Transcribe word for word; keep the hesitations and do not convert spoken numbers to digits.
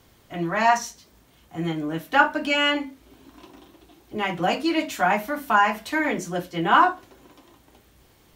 and rest, and then lift up again. And I'd like you to try for five turns, lifting up